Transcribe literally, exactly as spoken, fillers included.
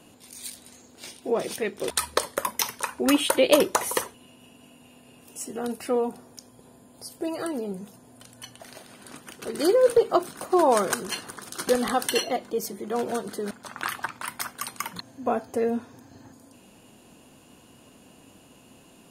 white pepper, whisk the eggs, cilantro, spring onion, a little bit of corn. You don't have to add this if you don't want to. Butter,